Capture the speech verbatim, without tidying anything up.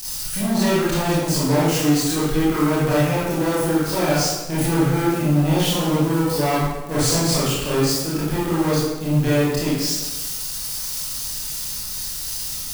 Fuse advertisements of luxuries to a paper read by half the welfare class if you heard in the National Liberal Club or some such place that the paper was in bad taste.